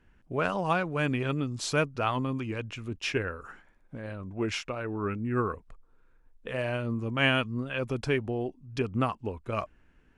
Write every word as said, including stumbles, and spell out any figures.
Well, I went in and sat down on the edge of a chair and wished I were in Europe, and the man at the table did not look up.